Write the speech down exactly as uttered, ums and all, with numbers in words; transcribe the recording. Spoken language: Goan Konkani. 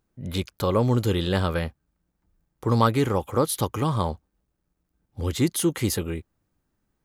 जिखतलों म्हूण धरिल्लें हावें, पूण मागीर रोखडोच थकलों हांव. म्हजीच चूक ही सगळी.